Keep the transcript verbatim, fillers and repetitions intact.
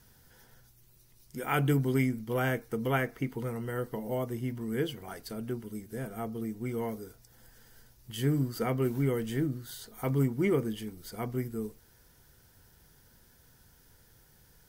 I do believe black the black people in America are the Hebrew Israelites. I do believe that. I believe we are the Jews. I believe we are Jews. I believe we are the Jews. I believe the